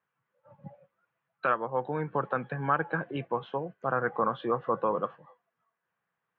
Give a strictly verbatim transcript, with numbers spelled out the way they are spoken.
Trabajó con importantes marcas y posó para reconocidos fotógrafos.